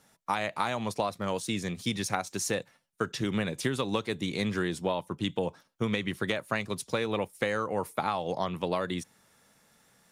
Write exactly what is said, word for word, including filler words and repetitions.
I, I almost lost my whole season. He just has to sit for two minutes. Here's a look at the injury as well for people who maybe forget. Frank, let's play a little fair or foul on Vilardi's.